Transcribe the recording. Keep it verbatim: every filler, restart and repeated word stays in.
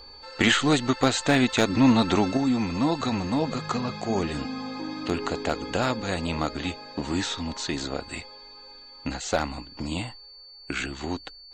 Пришлось бы поставить одну на другую много-много колоколен. Только тогда бы они могли высунуться из воды. На самом дне живут